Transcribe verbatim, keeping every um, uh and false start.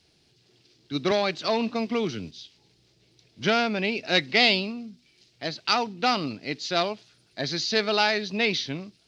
to draw its own conclusions. Germany again has outdone itself as a civilized nation